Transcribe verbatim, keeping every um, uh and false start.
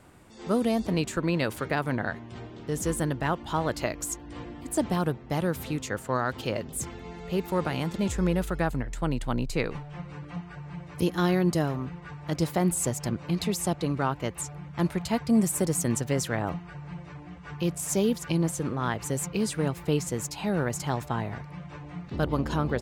Vote Anthony Trimino for governor. This isn't about politics. It's about a better future for our kids. Paid for by Anthony Trimino for Governor twenty twenty-two. The Iron Dome, a defense system intercepting rockets and protecting the citizens of Israel. It saves innocent lives as Israel faces terrorist hellfire. But when Congress